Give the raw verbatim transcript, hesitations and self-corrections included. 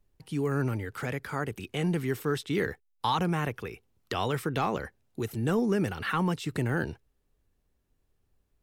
you earn on your credit card at the end of your first year, automatically, dollar for dollar, with no limit on how much you can earn.